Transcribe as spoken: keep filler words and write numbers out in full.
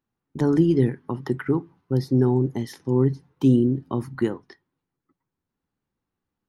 The leader of the group was known as Lord Dean of Guild.